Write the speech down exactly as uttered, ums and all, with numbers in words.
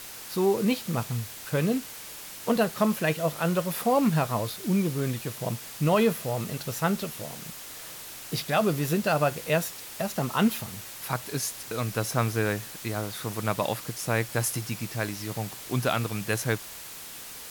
so nicht machen können. Und da kommen vielleicht auch andere Formen heraus, ungewöhnliche Formen, neue Formen, interessante Formen. Ich glaube, wir sind da aber erst, erst am Anfang. Fakt ist, und das haben Sie ja schon wunderbar aufgezeigt, dass die Digitalisierung unter anderem deshalb